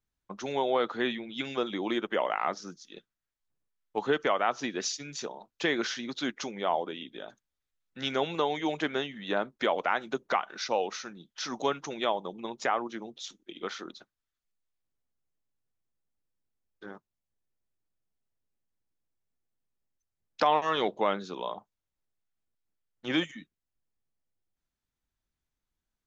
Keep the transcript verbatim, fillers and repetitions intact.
中文我也可以用英文流利的表达自己，我可以表达自己的心情，这个是一个最重要的一点。你能不能用这门语言表达你的感受，是你至关重要，能不能加入这种组的一个事情。对，当然有关系了。你的语